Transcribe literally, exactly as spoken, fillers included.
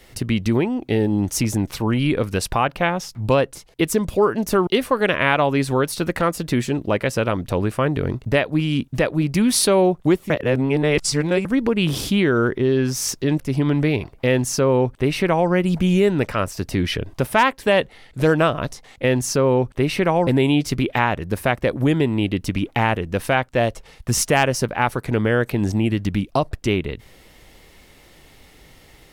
to be doing in season three of this podcast. But it's important to, if we're going to add all these words to the Constitution, like I said, I'm totally fine doing, that we that we do so with everybody here is into human being. And so they should already be in the Constitution. The fact that they're not, and so they should all, and they need to be added. The fact that women needed to be added. The fact that the status of African Americans needed to be updated.